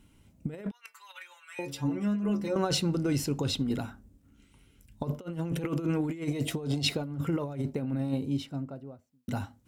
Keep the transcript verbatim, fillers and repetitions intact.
매번 그 어려움에 정면으로 대응하신 분도 있을 것입니다. 어떤 형태로든 우리에게 주어진 시간은 흘러가기 때문에 이 시간까지 왔습니다.